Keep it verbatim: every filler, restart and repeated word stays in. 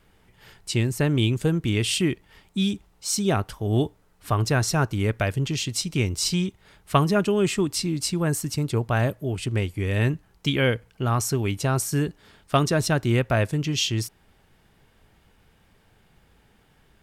前三名分别是：一、西雅图，房价下跌 百分之十七点七， 房价中位数七十七万四千九百五十美元；第二，拉斯维加斯，房价下跌 百分之十。